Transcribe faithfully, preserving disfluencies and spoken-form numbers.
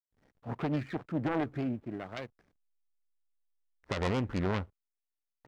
reconnu surtout dans le pays qui l'arrête, ça va même plus loin.